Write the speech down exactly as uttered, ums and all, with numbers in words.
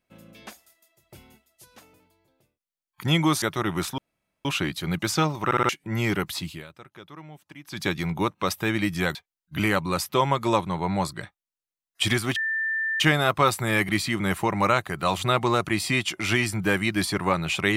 Книгу, с которой вы слушаете, написал врач-нейропсихиатр, которому в тридцать один год поставили диагноз глиобластома головного мозга. Чрезвычайно опасная и агрессивная форма рака должна была пресечь жизнь Давида Сервана Шрейера,